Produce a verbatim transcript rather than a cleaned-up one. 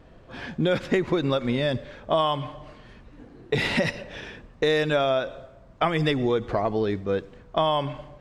No, they wouldn't let me in. Um, and, uh, I mean, they would probably, but um,